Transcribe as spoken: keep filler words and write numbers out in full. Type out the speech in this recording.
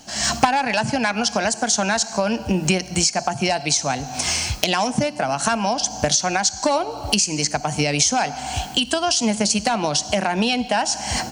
para relacionarnos con las personas con discapacidad visual. En la ONCE trabajamos personas con y sin discapacidad visual y todos necesitamos herramientas